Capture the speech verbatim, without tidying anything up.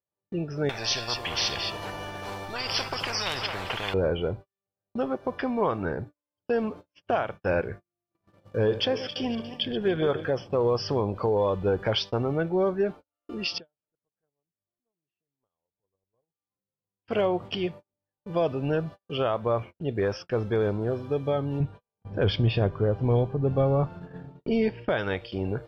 Link znajdzie się w opisie. No i co pokazali w tym trailerze? Nowe Pokemony, w tym starter. Cheskin, czyli wiewiórka z tą osłonką od kasztana na głowie. Frołki, wodny, żaba, niebieska z białymi ozdobami. Też mi się akurat mało podobała. I Fennekin.